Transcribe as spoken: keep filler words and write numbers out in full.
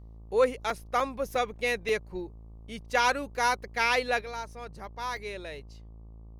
ओहि स्तंभ सभकेँ देखू, ई चारू कात काई लगलासँ झँपा गेल अछि।